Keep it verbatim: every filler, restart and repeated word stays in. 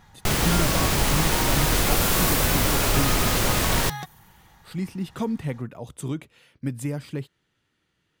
Schließlich kommt Hagrid auch zurück mit sehr schlechten